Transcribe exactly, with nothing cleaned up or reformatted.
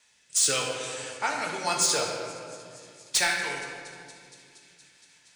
So I don't know who wants to tackle